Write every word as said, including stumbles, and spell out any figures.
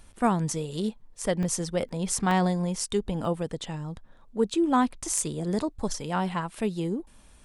"Phronsie," said Missus Whitney, smilingly stooping over the child, "would you like to see a little pussy I have for you?"